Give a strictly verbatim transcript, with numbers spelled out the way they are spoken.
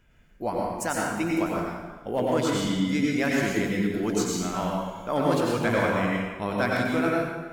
网站宾馆，我们是你你要选别人的国籍嘛，哦，但我们是我台湾的，哦，但结果呢？